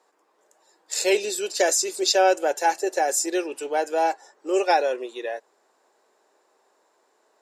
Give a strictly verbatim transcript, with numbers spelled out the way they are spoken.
خیلی زود کثیف میشود و تحت تأثیر رطوبت و نور قرار میگیرد.